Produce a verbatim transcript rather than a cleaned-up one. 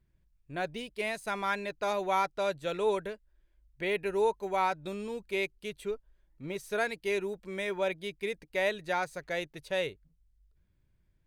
नदीकेँ सामान्यतः वा तऽ जलोढ़, बेडरोक वा दुनू के किछु मिश्रण के रूपमे वर्गीकृत कयल जा सकैत छै।